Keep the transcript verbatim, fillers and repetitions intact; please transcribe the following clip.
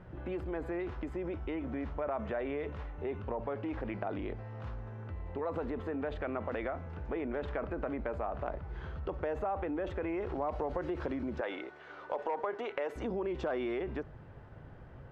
तीस में से किसी भी एक द्वीप पर आप जाइए, एक प्रॉपर्टी खरीद डालिए। थोड़ा सा जेब से इन्वेस्ट करना पड़ेगा, भाई इन्वेस्ट करते तभी पैसा आता है। तो पैसा आप इन्वेस्ट करिए, वहाँ प्रॉपर्टी खरीदनी चाहिए और प्रॉपर्टी ऐसी होनी चाहिए जिस